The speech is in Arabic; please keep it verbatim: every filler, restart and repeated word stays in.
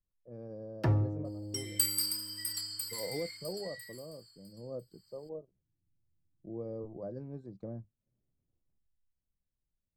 آه لازم ابعتهولك. هو اتصور خلاص، يعني هو اتصور و... واعلانه نزل كمان.